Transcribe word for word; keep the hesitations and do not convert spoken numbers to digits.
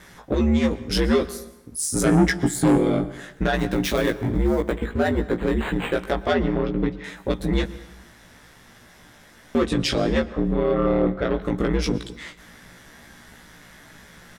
Он не живет за ручку с э, нанятым человеком. У него таких нанятых, в зависимости от компании, может быть, от не сотен человек в э, коротком промежутке.